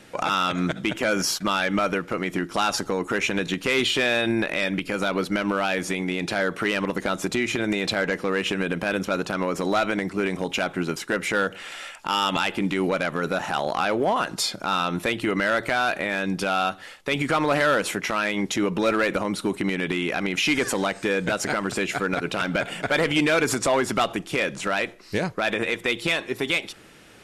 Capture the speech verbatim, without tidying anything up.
um, because my mother put me through classical Christian education, and because I was memorizing the entire preamble to the Constitution and the entire Declaration of Independence by the time I was eleven, including whole chapters of Scripture, um, I can do whatever the hell I want. Um, thank you, America, and uh, thank you, Kamala Harris, for trying to obliterate the homeschool community. I mean, if she gets elected, that's a conversation for another time. But but have you noticed it's always about the kids, right? Yeah. Right. If they can't, if they can't